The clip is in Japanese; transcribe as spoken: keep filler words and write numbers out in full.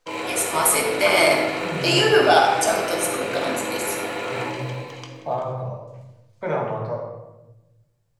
済ませて、で夜はちゃんと作る感じです。あ、なんか、普段また